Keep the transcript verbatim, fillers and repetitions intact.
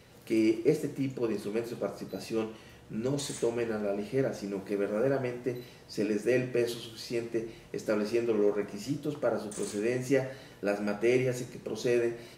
que este tipo de instrumentos de participación no se tomen a la ligera, sino que verdaderamente se les dé el peso suficiente estableciendo los requisitos para su procedencia, las materias en que proceden